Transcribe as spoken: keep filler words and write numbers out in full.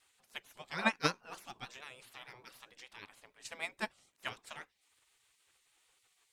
Facebook ha la sua pagina Instagram, basta digitare semplicemente chiocciola